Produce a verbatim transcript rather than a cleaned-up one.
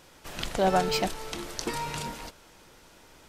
Podoba mi się.